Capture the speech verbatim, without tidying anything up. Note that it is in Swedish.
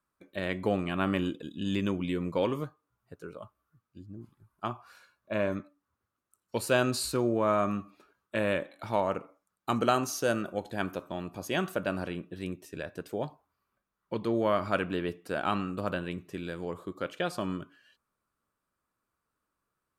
eh, gångarna med linoleumgolv. Heter det så? Linoleum. Ja. Eh, och sen så eh, har ambulansen åkt och hämtat någon patient för den har ring, ringt till ett ett två. Och då har det blivit, då har den ringt till vår sjuksköterska som